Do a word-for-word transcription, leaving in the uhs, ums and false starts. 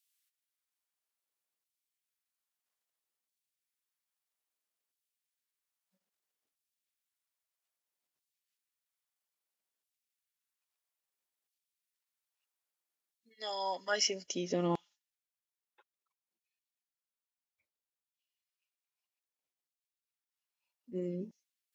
No, mai sentito, no. Mm.